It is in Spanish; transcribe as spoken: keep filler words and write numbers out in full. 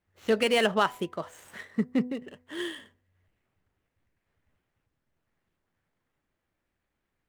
Yo quería los básicos.